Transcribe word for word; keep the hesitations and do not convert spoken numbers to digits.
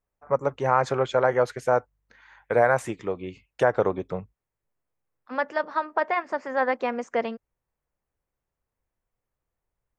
मतलब कि हाँ चलो चला गया उसके साथ, रहना सीख लोगी, क्या करोगी तुम? मतलब हम पता है हम सबसे ज्यादा क्या मिस करेंगे?